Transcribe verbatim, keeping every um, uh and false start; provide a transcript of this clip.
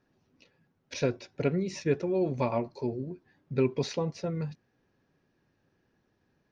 Před první světovou válkou byl poslancem